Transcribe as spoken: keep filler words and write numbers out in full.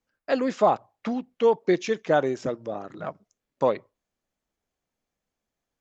e lui fa tutto per cercare di salvarla. Poi